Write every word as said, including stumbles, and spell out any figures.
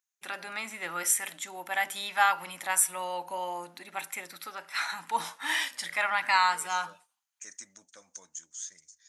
Tra due mesi devo essere giù operativa, quindi trasloco, ripartire tutto da capo, cercare una casa. Questo che ti butta un po' giù, sì.